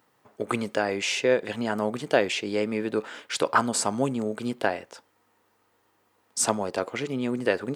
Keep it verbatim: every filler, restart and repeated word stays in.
угнетающее, вернее, оно угнетающее, я имею в виду, что оно само не угнетает. Само это окружение не угнетает.